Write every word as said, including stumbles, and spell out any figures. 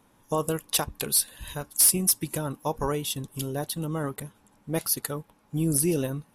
Other chapters have since begun operation in Latin America, Mexico, New Zealand